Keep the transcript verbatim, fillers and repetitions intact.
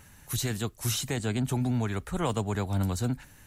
구시대적, 구시대적인 종북몰이로 표를 얻어보려고 하는 것은